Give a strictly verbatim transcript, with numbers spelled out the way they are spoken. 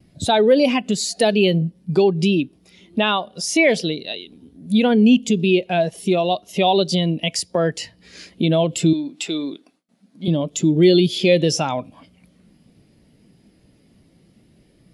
So I really had to study and go deep. Now, seriously, you don't need to be a theolo- theologian expert, you know, to to you know to really hear this out.